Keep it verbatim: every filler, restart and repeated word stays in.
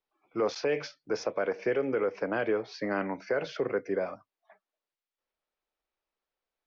Los Ex desaparecieron de los escenarios sin anunciar su retirada.